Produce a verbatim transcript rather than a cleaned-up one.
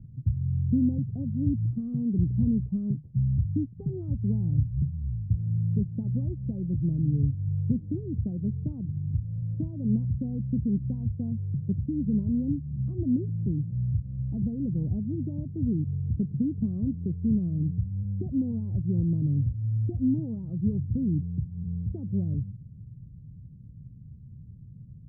who make every pound and penny count, who spend life well. The Subway Savers Menu, with three Savers subs. Try the nacho chicken salsa, the cheese and onion, and the meat feast. Available every day of the week for two pounds fifty-nine. Get more out of your money. Get more out of your food. Subway.